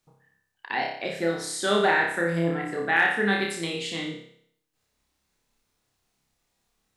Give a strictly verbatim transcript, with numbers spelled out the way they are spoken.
I, I feel so bad for him. I feel bad for Nuggets Nation.